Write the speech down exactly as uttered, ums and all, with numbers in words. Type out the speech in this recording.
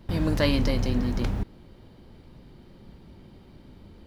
เฮ้ยมึงใจเย็นใจเย็นใจเย็น